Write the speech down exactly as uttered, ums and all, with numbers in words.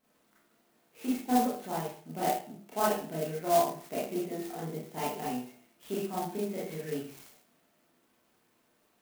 She struggled twice, but buoyed by the roar of spectators on the sidelines, she completed the race.